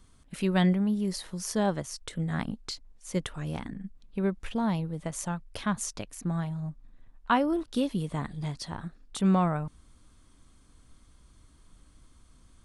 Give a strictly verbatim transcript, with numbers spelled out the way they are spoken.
If you render me useful service tonight, citoyenne, he replied with a sarcastic smile, I will give you that letter tomorrow.